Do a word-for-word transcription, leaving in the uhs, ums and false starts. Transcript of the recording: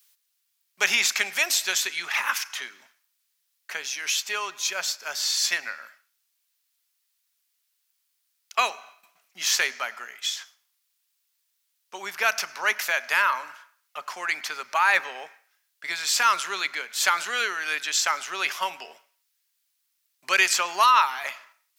But he's convinced us that you have to, because you're still just a sinner. Oh, you're saved by grace. But we've got to break that down according to the Bible, because it sounds really good, sounds really religious, sounds really humble. But it's a lie